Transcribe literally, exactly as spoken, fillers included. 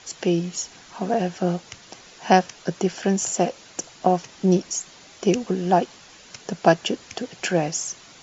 space, however, have a different set of needs they would like the budget to address.